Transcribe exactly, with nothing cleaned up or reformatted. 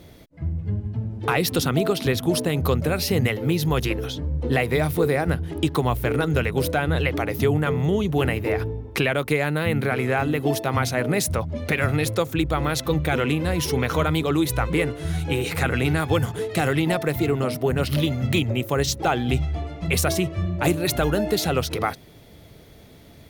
A estos amigos les gusta encontrarse en el mismo Ginos. La idea fue de Ana, y como a Fernando le gusta a Ana, le pareció una muy buena idea. Claro que Ana en realidad le gusta más a Ernesto, pero Ernesto flipa más con Carolina y su mejor amigo Luis también. Y Carolina, bueno, Carolina prefiere unos buenos linguini forestalli. Es así, hay restaurantes a los que vas